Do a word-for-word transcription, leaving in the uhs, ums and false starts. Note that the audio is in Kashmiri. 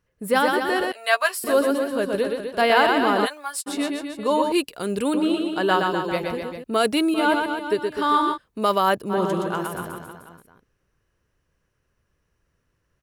زیادٕ تر نٮ۪بر سوزنہٕ خٲطرٕ تیار مالن منٛز چھِ گوہٕکۍ أنٛدروٗنی علاقو پٮ۪ٹھٕ معدنیات تہٕ خام مواد موجود آسان۔